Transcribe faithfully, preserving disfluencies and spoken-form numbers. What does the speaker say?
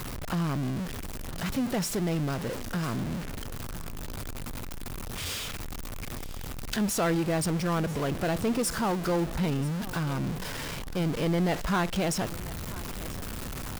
um, I think that's the name of it. Um, I'm sorry, you guys, I'm drawing a blank, but I think it's called Gold Pain. Um, and, and in that podcast, I,